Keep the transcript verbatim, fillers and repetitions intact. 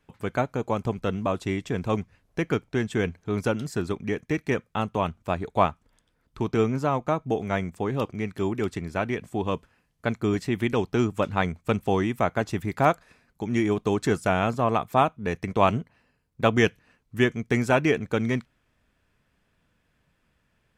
với các cơ quan thông tấn báo chí truyền thông tích cực tuyên truyền, hướng dẫn sử dụng điện tiết kiệm, an toàn và hiệu quả. Thủ tướng giao các bộ ngành phối hợp nghiên cứu điều chỉnh giá điện phù hợp, căn cứ chi phí đầu tư, vận hành, phân phối và các chi phí khác, cũng như yếu tố trượt giá do lạm phát để tính toán. Đặc biệt, việc tính giá điện cần nghiên